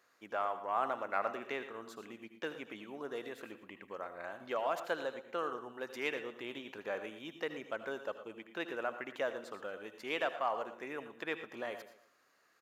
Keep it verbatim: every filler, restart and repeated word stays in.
இதான் வா நம்ம நடந்துகிட்டே இருக்கணும்னு சொல்லி விக்டருக்கு இப்ப இவங்க தைரியம் சொல்லி கூட்டிட்டு போறாங்க. இங்க ஹாஸ்டல்ல விக்டரோட ரூம்ல ஜேட் ஏதோ தேடிக்கிட்டு இருக்காரு. ஈத்தன் நீ பண்றது தப்பு, விக்டருக்கு இதெல்லாம் பிடிக்காதுன்னு சொல்றாரு. ஜேட் அப்பா அவருக்கு தெரியுற முத்திரையை பத்தி எல்லாம்